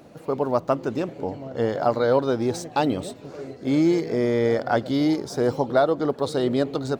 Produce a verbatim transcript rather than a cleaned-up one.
Fue por bastante tiempo, eh, alrededor de diez años. Y eh, aquí se dejó claro que los procedimientos que se